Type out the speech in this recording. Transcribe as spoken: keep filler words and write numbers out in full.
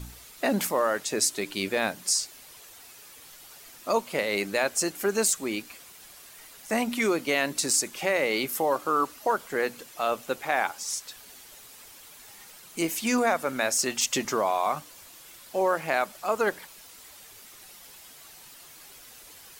and for artistic events. Okay, that's it for this week. Thank you again to Sakei for her portrait of the past. If you have a message to draw or have other